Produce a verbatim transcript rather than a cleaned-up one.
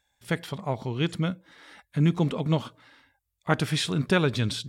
effect van algoritme. En nu komt ook nog artificial intelligence